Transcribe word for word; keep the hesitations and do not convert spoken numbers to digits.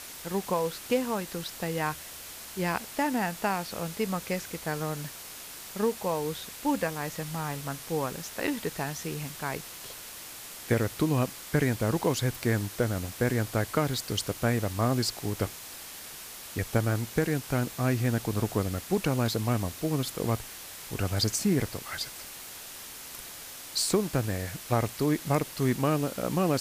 rukouskehoitusta ja, ja tänään taas on Timo Keskitalon rukous buddhalaisen maailman puolesta. Yhdytään siihen kaikki. Tervetuloa perjantai-rukoushetkeen. Tänään on perjantai kahdestoista päivä maaliskuuta. Ja tämän perjantain aiheena, kun rukoilemme buddhalaisen maailman puolesta, ovat buddhalaiset siirtolaiset. Suntanee varttui, varttui maala,